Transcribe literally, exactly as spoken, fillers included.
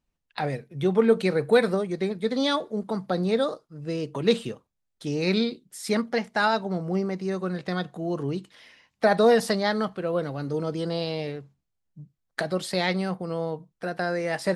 A ver, yo por lo que recuerdo, yo, te- yo tenía un compañero de colegio que él siempre estaba como muy metido con el tema del cubo Rubik. Trató de enseñarnos, pero bueno, cuando uno tiene catorce años, uno trata de hacer